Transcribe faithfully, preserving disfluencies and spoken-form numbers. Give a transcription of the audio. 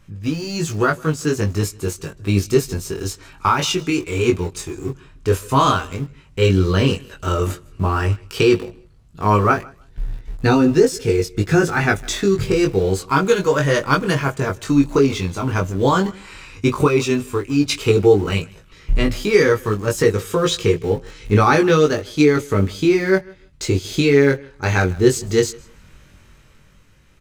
these references and dis distant, these distances, I should be able to define a length of my cable. All right. Now in this case, because I have two cables, I'm going to go ahead, I'm going to have to have two equations. I'm going to have one equation for each cable length. And here, for let's say the first cable, you know, I know that here from here to here, I have this distance.